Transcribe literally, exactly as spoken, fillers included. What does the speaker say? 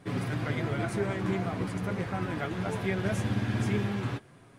que están trayendo de las ciudades mismas, o se están dejando en algunas tiendas sin